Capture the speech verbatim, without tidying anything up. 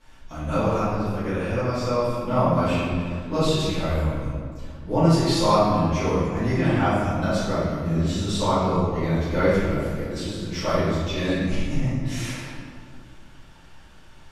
I know what happens if I get ahead of myself. No emotion. Let's just carry on with it. One is excitement and joy, and you're going to have that, and that's great. You know, this is a cycle of what you're going to have to go through. Don't forget, this is the trader's journey.